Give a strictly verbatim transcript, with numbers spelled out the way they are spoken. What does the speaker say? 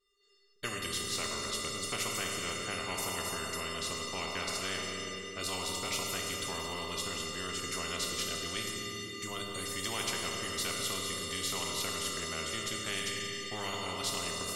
and reducing cyber risk. But a special thank you to Hannah Hofflinger for joining us on the podcast today. And as always, a special thank you to our loyal listeners and viewers who join us each and every week. If you, want, if you do want to check out previous episodes, you can do so on the Cybersecurity Matters YouTube page or on, uh, listen on your preferred